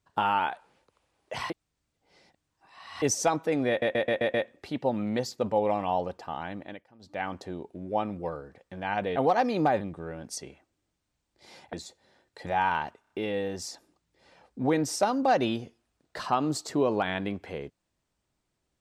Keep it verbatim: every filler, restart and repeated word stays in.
uh, is something that people miss the boat on all the time, and it comes down to one word, and that is, and what I mean by congruency is that is when somebody comes to a landing page